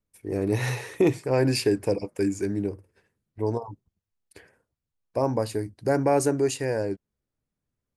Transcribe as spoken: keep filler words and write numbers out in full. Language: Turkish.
Yani aynı şey taraftayız, emin ol. Ronaldo bambaşka. Ben bazen böyle şey hayal